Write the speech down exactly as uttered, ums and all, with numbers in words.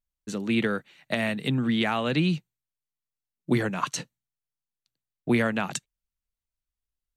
as a leader. And in reality, we are not. We are not.